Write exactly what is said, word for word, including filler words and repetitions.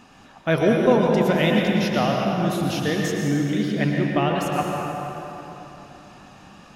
Europa und die Vereinigten Staaten müssen schnellstmöglich ein globales Ab